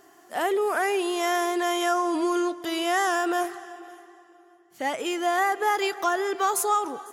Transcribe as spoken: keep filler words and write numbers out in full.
يسأل أيان يوم القيامة فإذا برق البصر